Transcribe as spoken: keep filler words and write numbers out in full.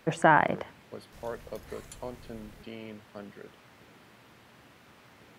side. Was part of the Tontondine Hundred.